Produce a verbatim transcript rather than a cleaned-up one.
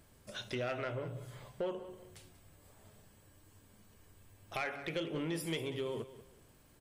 हथियार ना हो, और आर्टिकल उन्नीस में ही जो